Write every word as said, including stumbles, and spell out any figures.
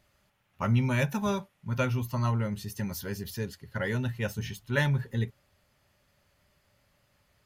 Помимо этого, мы также устанавливаем системы связи в сельских районах и осуществляем их электронизацию.